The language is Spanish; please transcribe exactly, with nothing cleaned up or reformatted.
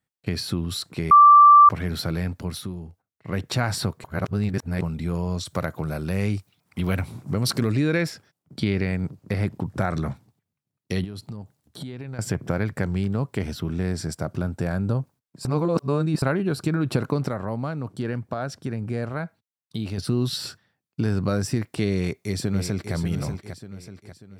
Jesús que por Jerusalén, por su rechazo que con Dios para con la ley. Y bueno, vemos que los líderes quieren ejecutarlo. Ellos no quieren aceptar el camino que Jesús les está planteando. No los dos de Israel, ellos quieren luchar contra Roma, no quieren paz, quieren guerra. Y Jesús les va a decir que ese no es el camino.